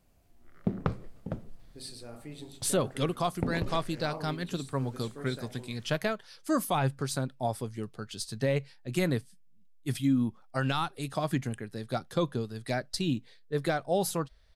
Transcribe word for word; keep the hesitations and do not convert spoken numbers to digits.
This is Ephesians. So go to coffee brand coffee dot com, enter the promo code Critical Thinking at checkout for five percent off of your purchase today. Again, if if you are not a coffee drinker, they've got cocoa, they've got tea, they've got all sorts.